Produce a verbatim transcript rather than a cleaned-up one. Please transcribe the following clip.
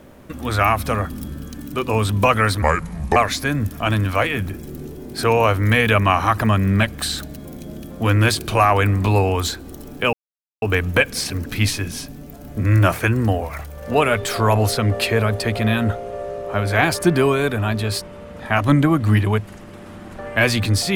was after her, but those buggers might burst in uninvited. So I've made a Mahakaman mix. When this ploughing blows, it'll be bits and pieces. Nothing more. What a troublesome kid I'd taken in. I was asked to do it, and I just happened to agree to it. As you can see,